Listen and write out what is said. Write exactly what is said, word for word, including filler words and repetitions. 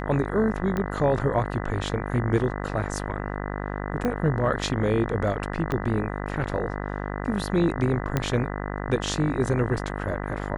On the earth, we would call her occupation a middle-class one. With that remark she made about people being cattle gives me the impression that she is an aristocrat at heart.